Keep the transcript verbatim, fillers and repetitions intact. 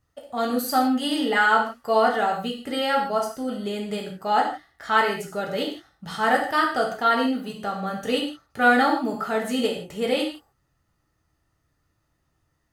अनुषङ्गी लाभ कर र विक्रेय वस्तु लेनदेन कर खारेज गर्दै भारतका तत्कालीन वित्त मन्त्री प्रणव मुखर्जीले धेरै